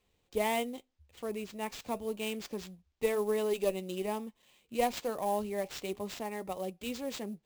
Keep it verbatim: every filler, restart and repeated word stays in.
again for these next couple of games because they're really going to need them. Yes, they're all here at Staples Center, but like these are some